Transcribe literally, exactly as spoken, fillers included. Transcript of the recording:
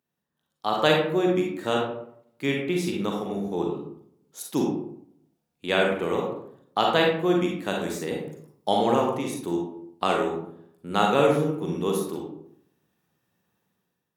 আটাইতকৈ বিখ্যাত কীৰ্তিচিহ্নসমূহ হ'ল স্তূপ, ইয়াৰ ভিতৰত আটাইতকৈ বিখ্যাত হৈছে অমৰাৱতী স্তূপ আৰু নাগাৰ্জুনকোণ্ড স্তূপ।